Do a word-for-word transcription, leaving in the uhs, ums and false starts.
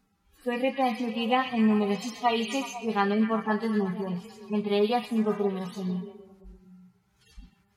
Fue retransmitida en numerosos países y ganó importantes menciones, entre ellas cinco premios Emmy.